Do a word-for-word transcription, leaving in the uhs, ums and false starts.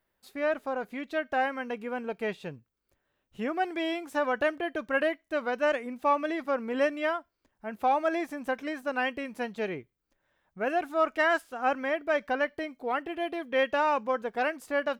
sphere for a future time and a given location. Human beings have attempted to predict the weather informally for millennia and formally since at least the nineteenth century. Weather forecasts are made by collecting quantitative data about the current state of